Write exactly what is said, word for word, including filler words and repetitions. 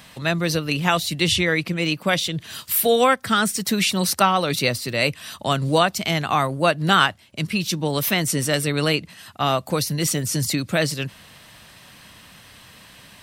Members of the House Judiciary Committee questioned four constitutional scholars yesterday on what and are what not impeachable offenses as they relate, uh, of course, in this instance to President